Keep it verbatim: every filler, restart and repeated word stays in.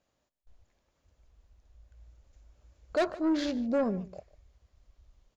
как выжить домик